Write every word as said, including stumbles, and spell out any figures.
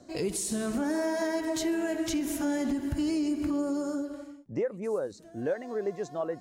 It's alright to rectify the people. Dear viewers, learning religious knowledge